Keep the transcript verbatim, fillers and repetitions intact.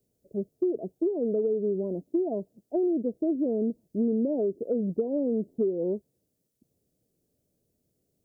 pursuit of feeling the way we want to feel, any decision we make is going to